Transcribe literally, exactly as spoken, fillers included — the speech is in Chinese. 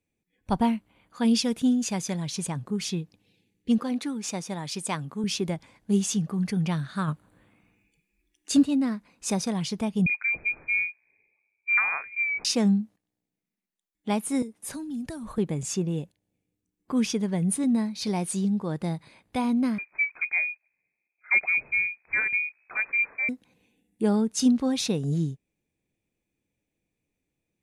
宝贝儿，欢迎收听小雪老师讲故事，并关注小雪老师讲故事的微信公众账号。今天呢，小雪老师带给你声来自聪明豆绘本系列，故事的文字呢是来自英国的戴安娜，由金波审译。